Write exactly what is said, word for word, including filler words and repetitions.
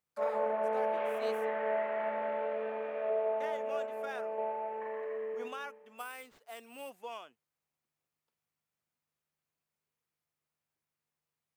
Hey, Monty Pharaoh, we mark the mines and move on.